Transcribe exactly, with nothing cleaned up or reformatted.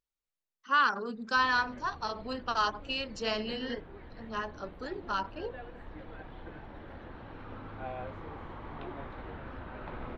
हाँ, उनका नाम था अबुल बाकिर जैनिल, याद अब्दुल बाकिर।